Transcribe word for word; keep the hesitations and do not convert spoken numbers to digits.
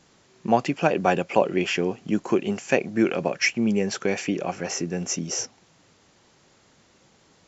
multiplied by the plot ratio you could in fact build about three million square feet of residencies